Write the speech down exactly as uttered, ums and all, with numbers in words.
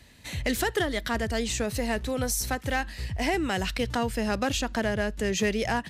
الفترة اللي قاعدة تعيش فيها تونس فترة هامة الحقيقة، وفيها برشا قرارات جريئة